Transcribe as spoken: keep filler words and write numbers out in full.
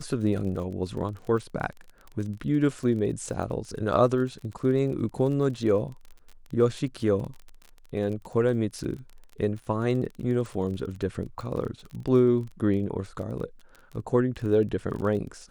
Most of the young nobles were on horseback, with beautifully made saddles, and others, including Ukon no Jio, Yoshikiyo, and Koremitsu, in fine uniforms of different colors, blue, green, or scarlet, according to their different ranks.